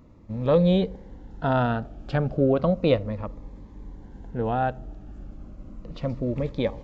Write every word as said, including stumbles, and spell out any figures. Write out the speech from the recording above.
แล้วงี้แชมพูต้องเปลี่ยนไหมครับหรือว่าแชมพูไม่เกี่ยว